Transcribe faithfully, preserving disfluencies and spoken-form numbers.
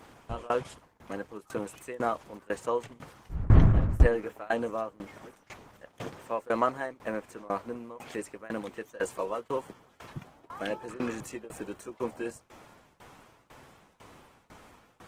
Harald. Meine Position ist Zehner und rechts außen. Meine bisherige Vereine waren VfR Mannheim, M F C Neuach Lindenau, T S G Weinheim und jetzt der S V Waldhof. Meine persönlichen Ziele für die Zukunft ist,